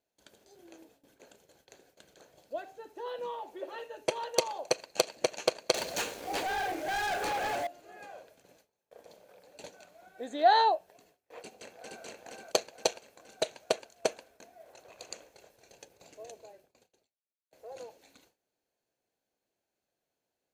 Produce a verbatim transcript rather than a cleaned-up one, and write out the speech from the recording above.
Watch the tunnel! Behind the tunnel! Is he out?